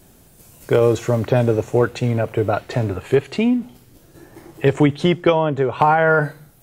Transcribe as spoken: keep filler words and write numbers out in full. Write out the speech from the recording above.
goes from ten to the fourteen up to about ten to the fifteen. If we keep going to higher